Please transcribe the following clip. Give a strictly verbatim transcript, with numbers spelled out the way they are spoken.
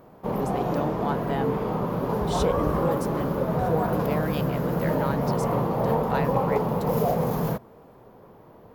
because they don't want them shit in the woods and then poorly burying it with their non-biodegradable tool.